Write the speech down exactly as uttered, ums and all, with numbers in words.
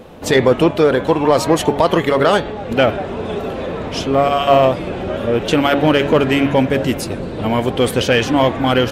Ți-ai bătut recordul la smulți cu patru kilograme? Da. Și la uh, cel mai bun record din competiție. Am avut o sută șaizeci și nouă, acum am reușit